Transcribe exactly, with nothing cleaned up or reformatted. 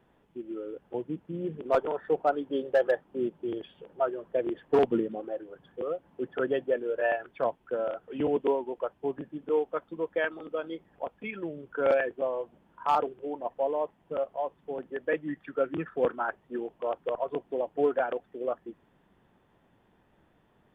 kívül pozitív, nagyon sokan igénybe vették, és nagyon kevés probléma merült föl, úgyhogy egyelőre csak jó dolgokat, pozitív dolgokat tudok elmondani. A célunk ez a három hónap alatt az, hogy begyűjtsük az információkat azoktól a polgároktól, akik